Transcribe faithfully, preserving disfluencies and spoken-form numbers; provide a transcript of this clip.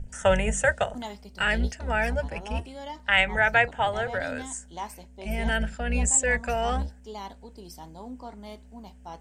Choni Circle. I'm Tamar Levicki. I'm Rabbi Paula Rose. And on Choni Circle,